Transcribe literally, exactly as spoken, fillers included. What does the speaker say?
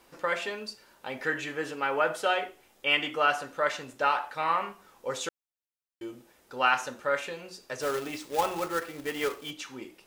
impressions, I encourage you to visit my website, andy glass impressions dot com, or search YouTube Glass Impressions, as I release one woodworking video each week.